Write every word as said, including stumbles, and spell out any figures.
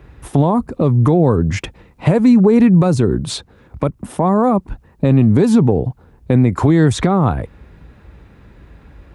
Flock of gorged, heavy-weighted buzzards, but far up and invisible in the queer sky.